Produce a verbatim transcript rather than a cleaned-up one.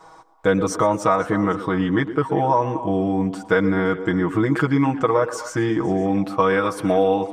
dann das Ganze eigentlich immer ein bisschen mitbekommen habe. Und dann äh, bin ich auf LinkedIn unterwegs gewesen und habe jedes Mal